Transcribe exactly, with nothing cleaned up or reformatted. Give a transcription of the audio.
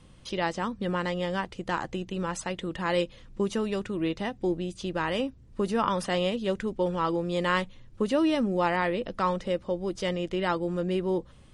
ရှိတာကြောင့်မြန်မာနိုင်ငံကဒေသအသီးသီးမှာစိုက်ထူထားတဲ့ဗိုလ်ချုပ်ရုပ်ထုတွေထက်ပိုပြီးကြီးပါတယ်။ဗိုလ်ချုပ်အောင်ဆန်းရဲ့ရုပ်ထုပုံလွှာကိုမြင်တိုင်းဗိုလ်ချုပ်ရဲ့မူဝါဒတွေအကောင်အထည်ဖော်ဖို့ကြံနေသေးတာကိုမမေ့ဖို့